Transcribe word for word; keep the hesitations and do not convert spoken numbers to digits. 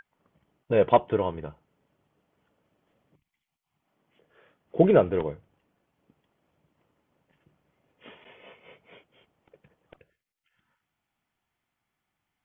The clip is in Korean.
네, 밥 들어갑니다. 고기는 안 들어가요.